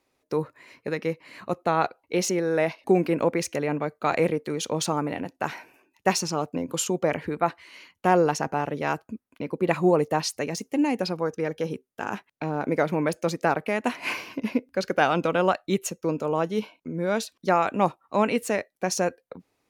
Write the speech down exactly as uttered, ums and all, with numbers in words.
jotenkin ottaa esille kunkin opiskelijan vaikka erityisosaaminen, että tässä sä oot niin kuin superhyvä, tällä sä pärjäät, niin kuin pidä huoli tästä, ja sitten näitä sä voit vielä kehittää, mikä olisi mun mielestä tosi tärkeää, koska tämä on todella itsetuntolaji myös. Ja no, olen itse tässä